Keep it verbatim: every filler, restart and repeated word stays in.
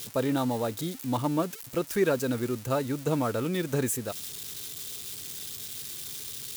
ಪರಿಣಾಮವಾಗಿ ಮಹಮ್ಮದ್ ಪೃಥ್ವಿರಾಜನ ವಿರುದ್ಧ ಯುದ್ಧ ಮಾಡಲು ನಿರ್ಧರಿಸಿದ.